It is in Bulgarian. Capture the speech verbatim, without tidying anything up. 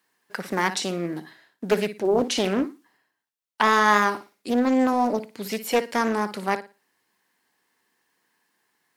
какъв начин да ви получим, а именно от позицията на това,